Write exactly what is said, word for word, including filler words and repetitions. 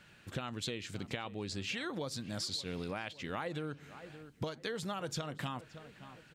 conversation for the Cowboys this year. Wasn't necessarily last year either, but there's not a ton of confidence